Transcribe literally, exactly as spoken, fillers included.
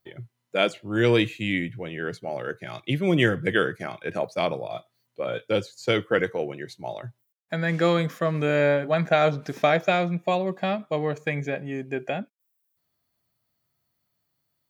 you. That's really huge when you're a smaller account. Even when you're a bigger account, it helps out a lot. But that's so critical when you're smaller. And then going from the one thousand to five thousand follower count, what were things that you did then?